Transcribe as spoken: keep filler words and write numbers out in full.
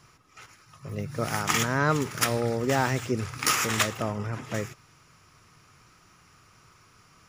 วันนี้ก็อาบน้ำเอาหญ้าให้กินเป็นใบตองนะครับไป